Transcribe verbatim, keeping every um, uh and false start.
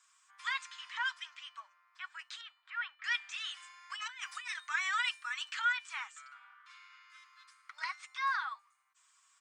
Let's keep helping people. If we keep doing good deeds, we might win the Bionic Bunny contest. Let's go!